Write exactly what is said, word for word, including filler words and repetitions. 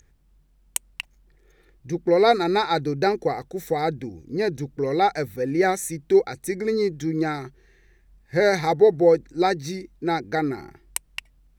Dukplɔla Nana Addo Dankwa Akufo-Addo nye dukplɔla evelia si to atiglinyi dunya he habɔbɔ la dzi na Ghana.